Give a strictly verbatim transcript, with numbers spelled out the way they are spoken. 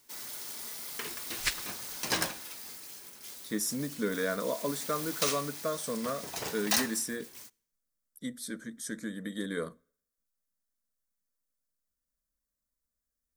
Kesinlikle öyle. Yani o alışkanlığı kazandıktan sonra e, gerisi ip sökü- söküğü gibi geliyor.